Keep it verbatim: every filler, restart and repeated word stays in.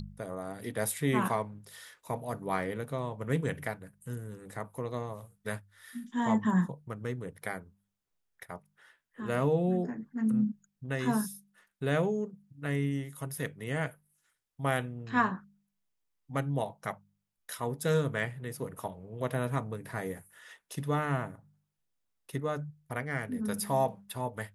แต่ละอินดัสทรีความค่ะความอ่อนไหวแล้วก็มันไม่เหมือนกันนะเออครับก็แล้วก็นะใช่ความค่ะมันไม่เหมือนกันครับค่ะแล้วมันก็มันในค่ะแล้วในคอนเซปต์เนี้ยมันค่ะมันเหมาะกับ culture ไหมในส่วนของวัฒนธรรมเมืองไทยอ่ะคิดว่าคิดว่าพนักงานอืเนี่ยจะชอบม ชอบไหม